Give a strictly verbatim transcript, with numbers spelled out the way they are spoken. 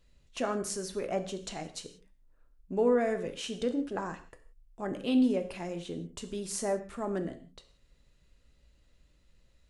chances were agitating. Moreover, she didn't like, on any occasion, to be so prominent.